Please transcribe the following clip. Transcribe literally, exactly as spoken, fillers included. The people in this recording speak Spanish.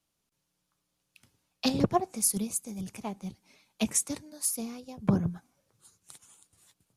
En la parte sureste del cráter externo se halla Borman.